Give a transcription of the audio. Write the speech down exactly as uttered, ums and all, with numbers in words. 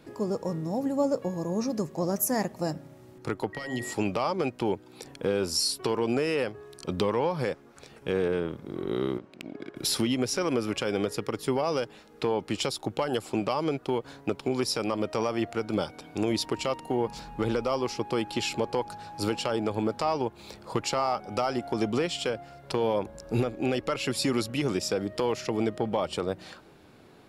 коли оновлювали огорожу довкола церкви. При копанні фундаменту з сторони дороги своїми силами, звичайно, ми це працювали, то під час копання фундаменту наткнулися на металевий предмет. Ну і спочатку виглядало, що то якийсь шматок звичайного металу, хоча далі, коли ближче, то найперше всі розбіглися від того, що вони побачили.